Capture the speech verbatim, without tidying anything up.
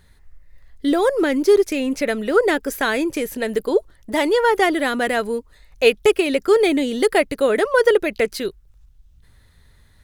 Loan మంజూరు చేయించడంలో నాకు సాయం చేసినందుకు ధన్యవాదాలు రామారావు. ఎట్టకేలకు నేను ఇల్లు కట్టుకోవడం మొదలుపెట్టొచ్చు.